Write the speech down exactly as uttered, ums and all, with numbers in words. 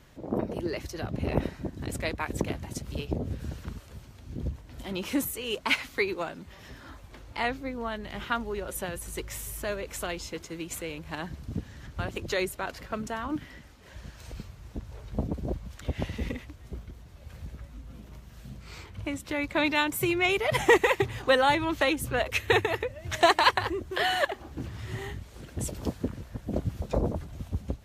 and be lifted up here. Let's go back to get a better view. And you can see everyone, everyone at Hamble Yacht Service is so excited to be seeing her. Well, I think Joe's about to come down. Here's Joe coming down to see Maiden. We're live on Facebook.